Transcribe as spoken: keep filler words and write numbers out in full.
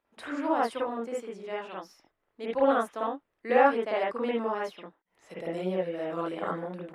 toujours à surmonter ces divergences. Mais pour l'instant, l'heure est à la commémoration. Cette année, il va y avoir les un an de